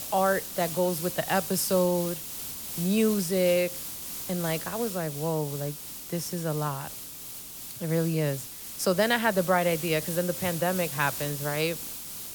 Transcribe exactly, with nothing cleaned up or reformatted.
art that goes with the episode, music, and like I was like, whoa, like this is a lot. It really is. So then I had the bright idea, because then the pandemic happens, right?